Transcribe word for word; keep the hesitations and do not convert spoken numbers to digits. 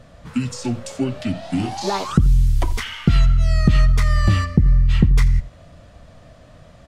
Beat so twerk it, bitch. Like